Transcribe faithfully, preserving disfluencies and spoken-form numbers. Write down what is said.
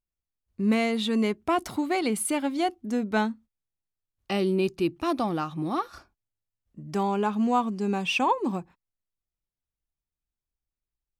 Mais je n'ai pas trouvé les serviettes de bain. Elles n'étaient pas dans l'armoire? Dans l'armoire de ma chambre?